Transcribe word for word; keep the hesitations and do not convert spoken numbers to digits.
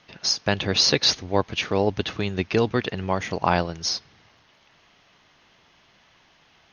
spent her sixth war patrol between the Gilbert and Marshall Islands.